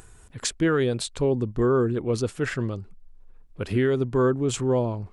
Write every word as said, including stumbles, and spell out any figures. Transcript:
Experience told the bird it was a fisherman, but here the bird was wrong.